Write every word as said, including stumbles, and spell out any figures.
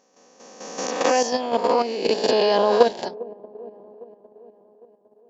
President of the Winter.